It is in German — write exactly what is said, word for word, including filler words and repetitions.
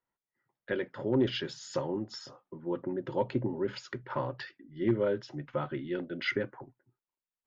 Elektronische Sounds wurden mit rockigen Riffs gepaart, jeweils mit variierenden Schwerpunkten.